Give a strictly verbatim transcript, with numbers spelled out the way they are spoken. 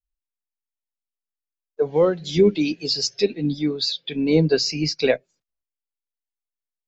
The word Ute is still in use to name the sea's cliff.